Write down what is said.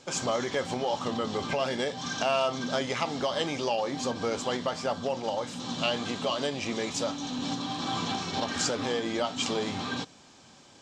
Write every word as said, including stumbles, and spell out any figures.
Burst mode, again, from what I can remember playing it, um, uh, you haven't got any lives on burst mode. You basically have one life, and you've got an energy meter. Like I said here, you actually